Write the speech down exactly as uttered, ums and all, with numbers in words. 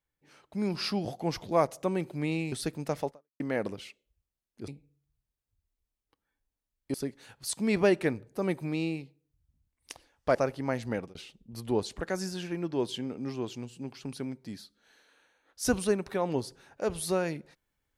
Comi um churro com chocolate, também comi. Eu sei que me está a faltar aqui merdas. Eu sei. Eu sei. Se comi bacon, também comi. Pá, estar aqui mais merdas de doces. Por acaso exagerei no doces, nos doces, não, não costumo ser muito disso. Se abusei no pequeno almoço, abusei.